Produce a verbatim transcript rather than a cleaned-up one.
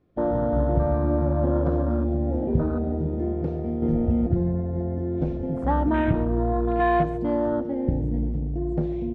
Inside my room, love still visits.